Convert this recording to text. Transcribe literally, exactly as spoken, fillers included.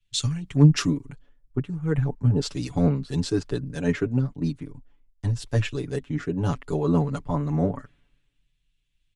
Sorry to intrude, but you heard how earnestly Holmes insisted that I should not leave you, and especially that you should not go alone upon the moor."